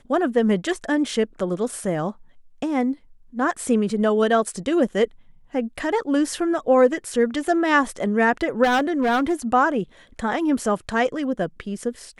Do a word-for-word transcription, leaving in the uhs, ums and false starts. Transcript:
One of them had just unshipped the little sail, and, not seeming to know what else to do with it, had cut it loose from the oar that served as a mast and wrapped it round and round his body, tying himself tightly with a piece of string.